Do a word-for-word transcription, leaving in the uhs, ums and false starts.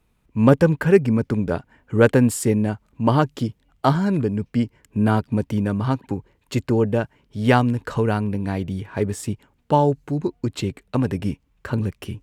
ꯃꯇꯝ ꯈꯔꯒꯤ ꯃꯇꯨꯡꯗ ꯔꯇꯟ ꯁꯦꯟꯅ ꯃꯍꯥꯛꯀꯤ ꯑꯍꯥꯟꯕ ꯅꯨꯄꯤ ꯅꯥꯒꯃꯇꯤꯅ ꯃꯍꯥꯛꯄꯨ ꯆꯤꯠꯇꯣꯔꯗ ꯌꯥꯝꯅ ꯈꯧꯔꯥꯡꯅ ꯉꯥꯏꯔꯤ ꯍꯥꯏꯕꯁꯤ ꯄꯥꯎ ꯄꯨꯕ ꯎꯆꯦꯛ ꯑꯃꯗꯒꯤ ꯈꯪꯂꯛꯈꯤ꯫